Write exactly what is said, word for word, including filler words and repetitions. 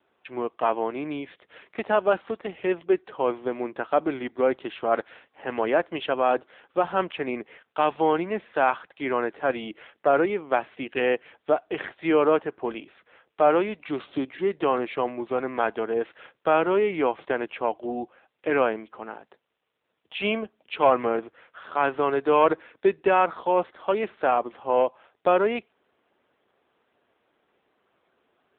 مجموع قوانینی است که توسط حزب تازه منتخب لیبرال کشور حمایت می شود و همچنین قوانین سختگیرانه تری برای وثیقه و اختیارات پلیس، برای جستجوی دانش آموزان مدارس برای یافتن چاقو ارائه می کند. جیم چالمرز، خزانه‌دار، به درخواست‌های سبزها برای